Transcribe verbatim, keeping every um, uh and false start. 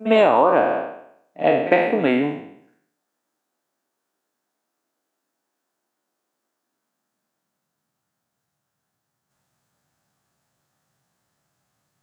Meia hora é perto mesmo.